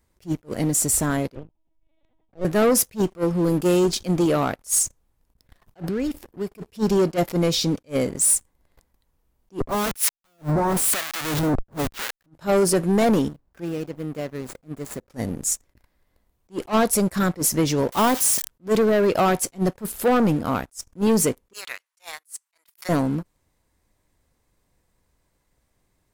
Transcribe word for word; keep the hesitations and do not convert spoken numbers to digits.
people in a society, or those people who engage in the arts. A brief Wikipedia definition is, the arts are a vast subdivision of culture, composed of many creative endeavors and disciplines. The arts encompass visual arts, literary arts, and the performing arts, music, theater, dance, and film.